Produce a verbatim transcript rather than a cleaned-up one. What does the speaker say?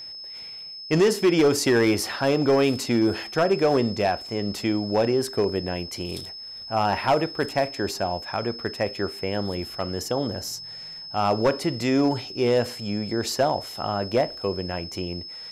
In this video series, I am going to try to go in depth into what is COVID nineteen, uh, how to protect yourself, how to protect your family from this illness, uh, what to do if you yourself uh, get COVID nineteen,